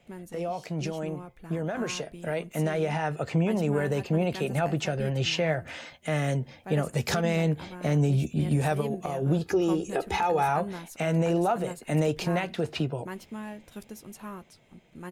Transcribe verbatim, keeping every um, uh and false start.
they all can join your membership, right? And now you have a community where they communicate and help each other and they share. And, you know, they come in and they, you have a, a weekly powwow and they love it and they connect with people.